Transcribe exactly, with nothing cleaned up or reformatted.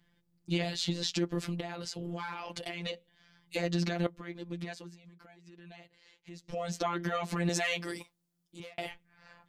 Yeah, she's a stripper from Dallas. Wild, ain't it? Yeah, just got her pregnant, but guess what's even crazier than that? His porn star girlfriend is angry. Yeah.